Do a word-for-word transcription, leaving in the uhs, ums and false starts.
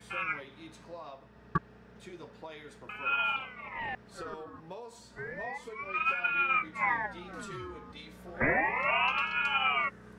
swing rate each club to the player's preferred. So most most swing rates out here between D two and D four.